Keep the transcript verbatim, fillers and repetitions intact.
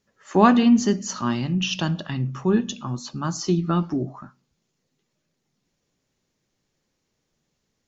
Vor den Sitzreihen stand ein Pult aus massiver Buche.